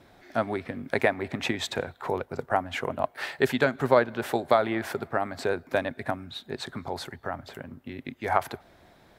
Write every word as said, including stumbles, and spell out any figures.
And we can, again, we can choose to call it with a parameter or not. If you don't provide a default value for the parameter, then it becomes, it's a compulsory parameter, and you, you have to